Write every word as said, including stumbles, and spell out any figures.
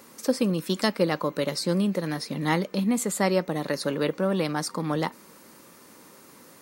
Esto significa que la cooperación internacional es necesaria para resolver problemas como la